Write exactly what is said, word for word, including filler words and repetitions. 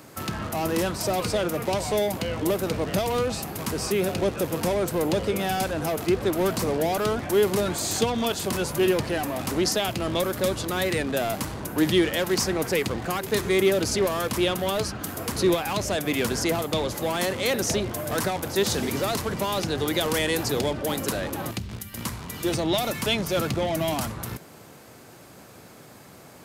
On the south side of the bustle, look at the propellers to see what the propellers were looking at and how deep they were to the water. We have learned so much from this video camera. We sat in our motor coach tonight and uh, reviewed every single tape, from cockpit video to see where our R P M was, to uh, outside video to see how the boat was flying, and to see our competition, because I was pretty positive that we got ran into at one point today. There's a lot of things that are going on.